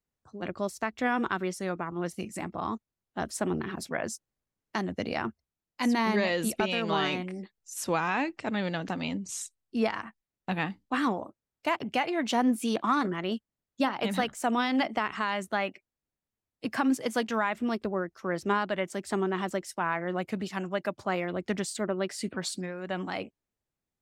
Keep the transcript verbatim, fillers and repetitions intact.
political spectrum. Obviously, Obama was the example of someone that has Riz. End of video. And then Riz the being other like one, swag. I don't even know what that means. Yeah. Okay. Wow. Get get your Gen Z on, Maddie. Yeah, it's like someone that has like, it comes, it's like derived from like the word charisma, but it's like someone that has like swag or like could be kind of like a player. Like they're just sort of like super smooth and like